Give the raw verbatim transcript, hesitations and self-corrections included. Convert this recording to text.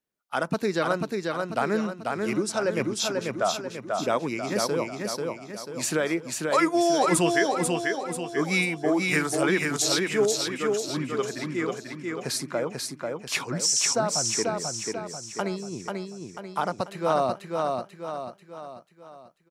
아라파트 의장은, 아라파트 의장은 나는 나는 예루살렘에 묻히고 싶다라고 얘기를 했어요. 했어요. 이스라엘이 이스라엘 아이고 어서 오세요. 어서 오세요. 어서 오세요. 여기 뭐 예루살렘에 묻히십시오. 좋은 기도 해드릴게요. 했을까요? 했을까요? 결사 반대를. 아니 아니 아라파트가